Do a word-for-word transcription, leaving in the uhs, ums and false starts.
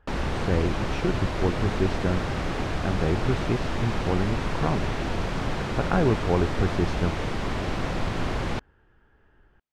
say it should be fault persistent, and they persist in calling it chronic. But I will call it persistent.